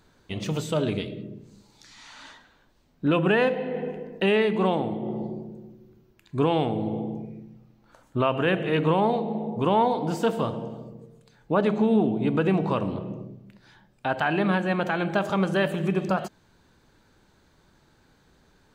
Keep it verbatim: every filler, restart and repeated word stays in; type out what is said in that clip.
نشوف السؤال اللي جاي. لو بريب اي جرون جرون لا بريب اي جرون جرون دي صفة وادي كو يبقى دي مقارنة. اتعلمها زي ما اتعلمتها في خمس دقايق في الفيديو بتاعتي.